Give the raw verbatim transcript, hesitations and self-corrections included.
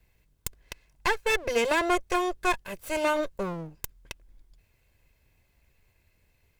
Eƒe bli la mete ŋu ka ati la ŋu o.